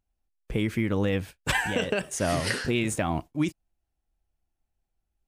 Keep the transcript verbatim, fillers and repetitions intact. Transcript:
pay for you to live yet. So please don't. We